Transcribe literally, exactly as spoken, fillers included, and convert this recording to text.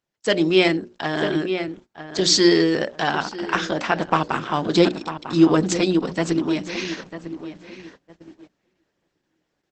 这里面呃，这里面呃，就是呃阿和他的爸爸哈，我觉得以文陈以文在这里面，在这里面。